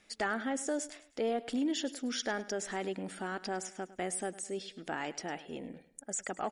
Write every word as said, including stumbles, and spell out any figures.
Da heißt es, der klinische Zustand des Heiligen Vaters verbessert sich weiterhin. Es gab auch